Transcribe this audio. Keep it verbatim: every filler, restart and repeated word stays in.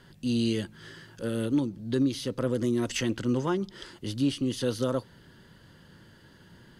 І ну, до місця проведення навчань-тренувань здійснюється за рахунок